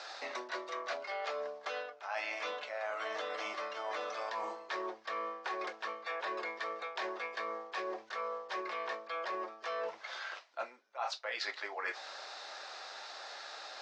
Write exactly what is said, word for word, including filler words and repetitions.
I ain't carrying me no load. And that's basically what it